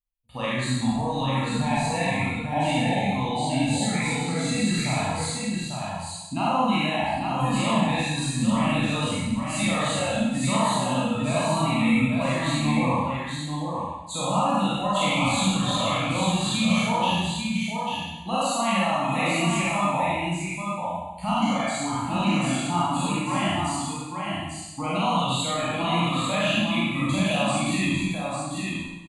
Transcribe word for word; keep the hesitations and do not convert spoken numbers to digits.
Players who perform like this past decade only hold goals in a series of prestigious titles. Not only that, with its own business and brandability, C R seven is also one of the best money-making players in the world. So how did the Portuguese superstar build this huge fortune? Let's find out with A N Z Football. Contracts worth millions of pounds with brands. Ronaldo started playing professionally from two thousand two.